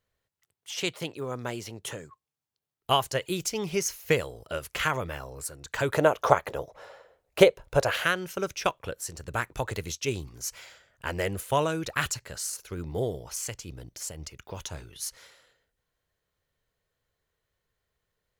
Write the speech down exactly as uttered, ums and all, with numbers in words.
She'd think you were amazing too. After eating his fill of caramels and coconut cracknel, Kip put a handful of chocolates into the back pocket of his jeans and then followed Atticus through more sediment-scented grottos.